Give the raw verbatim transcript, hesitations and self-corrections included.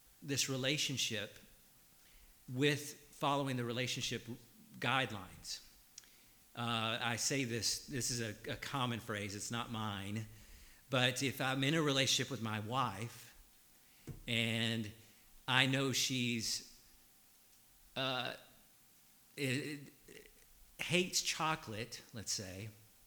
this relationship with following the relationship guidelines. Uh, I say this, this is a, a common phrase, it's not mine, but if I'm in a relationship with my wife and I know she's uh, it, it hates chocolate, let's say,